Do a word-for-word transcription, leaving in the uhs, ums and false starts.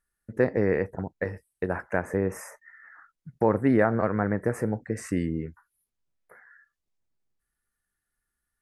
eh, estamos, eh, las clases por día, normalmente hacemos que si